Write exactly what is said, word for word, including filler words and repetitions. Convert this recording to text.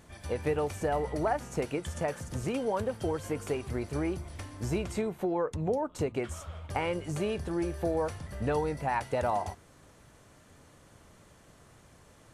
If it'll sell less tickets, text Z one to four six eight three three, Z two for more tickets, and Z three for no impact at all.